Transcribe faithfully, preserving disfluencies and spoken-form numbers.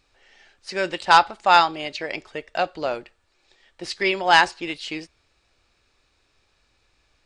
So go to the top of File Manager and click Upload. The screen will ask you to choose